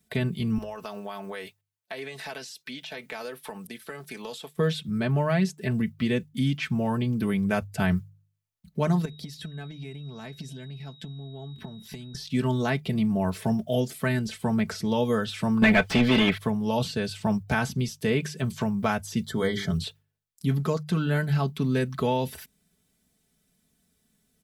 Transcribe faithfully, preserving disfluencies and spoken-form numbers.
spoken in more than one way. I even had a speech I gathered from different philosophers memorized and repeated each morning during that time. One of the keys to navigating life is learning how to move on from things you don't like anymore, from old friends, from ex-lovers, from negativity, from losses, from past mistakes, and from bad situations. You've got to learn how to let go of